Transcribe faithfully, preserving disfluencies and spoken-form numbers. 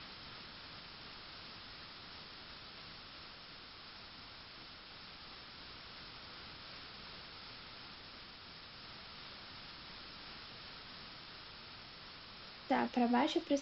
Tá, pra baixo ou pra